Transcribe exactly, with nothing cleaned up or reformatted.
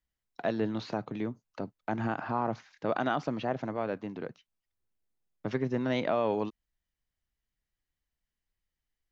اقلل نص ساعه كل يوم. طب انا ه- هعرف؟ طب انا اصلا مش عارف انا بقعد قد ايه دلوقتي. ففكره ان انا ايه اه والله.